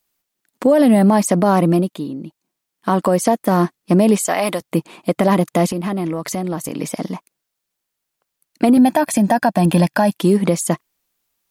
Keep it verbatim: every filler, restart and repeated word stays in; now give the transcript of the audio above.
Puolen yön maissa baari meni kiinni. Alkoi sataa ja Melissa ehdotti, että lähdettäisiin hänen luokseen lasilliselle. Menimme taksin takapenkille kaikki yhdessä